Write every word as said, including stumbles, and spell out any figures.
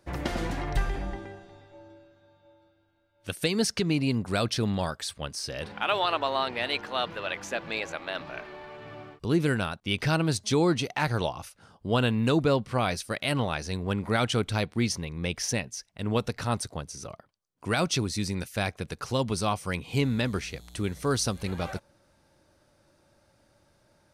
The famous comedian Groucho Marx once said, "I don't want to belong to any club that would accept me as a member." Believe it or not, the economist George Akerlof won a Nobel Prize for analyzing when Groucho-type reasoning makes sense and what the consequences are. Groucho was using the fact that the club was offering him membership to infer something about the